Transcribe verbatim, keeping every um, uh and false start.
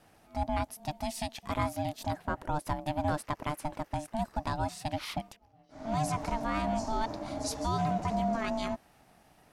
двенадцать тысяч различных вопросов, девяносто процентов из них удалось решить. Мы закрываем год с полным пониманием